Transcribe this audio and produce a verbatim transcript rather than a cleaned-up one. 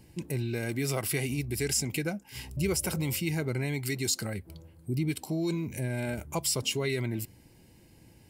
اللي بيظهر فيها ايد بترسم كده، دي بستخدم فيها برنامج فيديو سكرايب، ودي بتكون ابسط شويه من الفيديو.